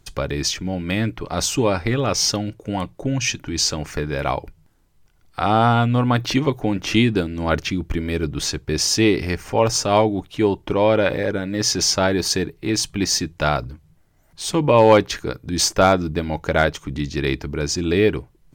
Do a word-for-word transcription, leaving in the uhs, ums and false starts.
para este momento a sua relação com a Constituição Federal. A normativa contida no artigo primeiro do C P C reforça algo que outrora era necessário ser explicitado. Sob a ótica do Estado Democrático de Direito brasileiro,